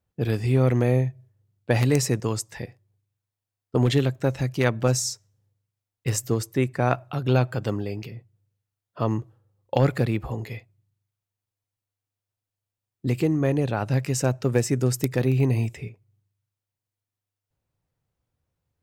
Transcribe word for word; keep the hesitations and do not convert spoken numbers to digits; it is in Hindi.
रिद्धि और मैं पहले से दोस्त थे, तो मुझे लगता था कि अब बस इस दोस्ती का अगला कदम लेंगे, हम और करीब होंगे। लेकिन मैंने राधा के साथ तो वैसी दोस्ती करी ही नहीं थी।